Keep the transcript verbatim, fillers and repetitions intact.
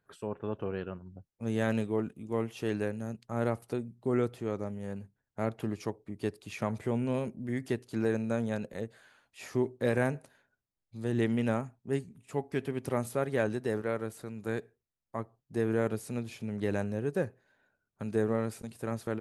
Kısa ortada Torreira'nın da. Yani gol gol şeylerinden her hafta gol atıyor adam yani. Her türlü çok büyük etki. Şampiyonluğu büyük etkilerinden yani e, şu Eren ve Lemina ve çok kötü bir transfer geldi devre arasında ak- devre arasını düşündüm gelenleri de. Hani devre arasındaki transferler